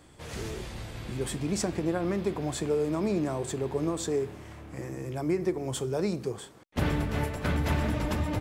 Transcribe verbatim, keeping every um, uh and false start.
Eh, y los utilizan generalmente como se lo denomina o se lo conoce en el ambiente como soldaditos.